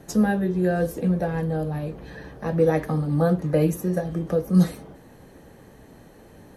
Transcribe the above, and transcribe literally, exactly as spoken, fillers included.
to my videos, even though I know like I be like on a month basis, I be posting like